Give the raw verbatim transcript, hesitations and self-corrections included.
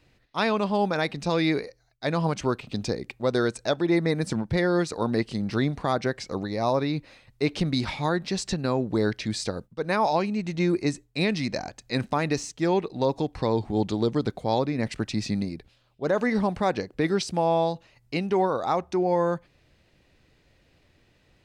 I own a home, and I can tell you, I know how much work it can take. Whether it's everyday maintenance and repairs or making dream projects a reality, it can be hard just to know where to start. But now all you need to do is Angie that and find a skilled local pro who will deliver the quality and expertise you need. Whatever your home project, big or small, indoor or outdoor,